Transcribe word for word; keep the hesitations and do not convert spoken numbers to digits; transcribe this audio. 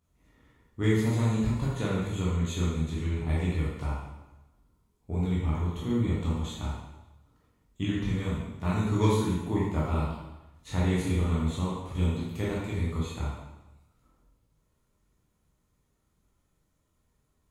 왜 사장이 탐탁지 않은 표정을 지었는지를 알게 되었다. 오늘이 바로 토요일이었던 것이다. 이를테면 나는 그것을 잊고 있다가 자리에서 일어나면서 불현듯 깨닫게 된 것이다.